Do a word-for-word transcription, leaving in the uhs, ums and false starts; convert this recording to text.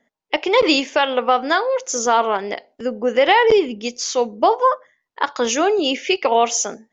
Akken ad yeffer lbaḍna ur ttẓarren deg udrar ideg i d-tṣubbeḍ aqjun yif-ik ɣur-sen.